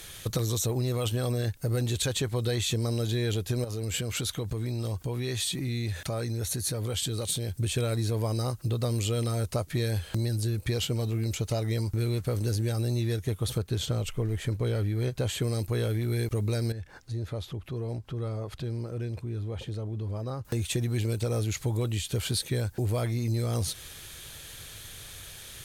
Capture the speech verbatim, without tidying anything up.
To teraz został unieważniony. Będzie trzecie podejście. Mam nadzieję, że tym razem się wszystko powinno powieść i ta inwestycja wreszcie zacznie być realizowana. Dodam, że na etapie między pierwszym a drugim przetargiem były pewne zmiany, niewielkie, kosmetyczne, aczkolwiek się pojawiły. Też się nam pojawiły problemy z infrastrukturą, która w tym rynku jest właśnie zabudowana i chcielibyśmy teraz już pogodzić te wszystkie uwagi i niuanse.